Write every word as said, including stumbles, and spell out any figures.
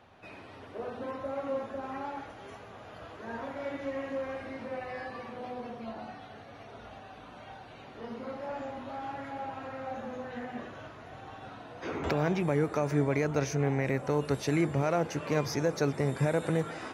तो हाँ जी भाइयों, काफ़ी बढ़िया दर्शन है मेरे तो तो चलिए बाहर आ चुके हैं, अब सीधा चलते हैं घर अपने।